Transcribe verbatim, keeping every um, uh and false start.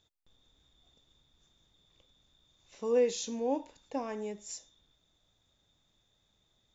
флешмоб танец